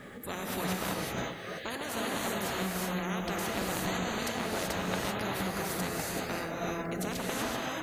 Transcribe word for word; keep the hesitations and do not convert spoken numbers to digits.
war furchtbar. Einer seiner Ansagen war, dass er mit Mitarbeitern Logistik äh, et cetera